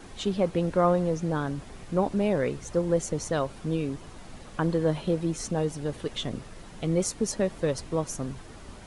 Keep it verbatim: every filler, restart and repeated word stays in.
She had been growing as none, not Mary, still less herself, knew, under the heavy snows of affliction, and this was her first blossom.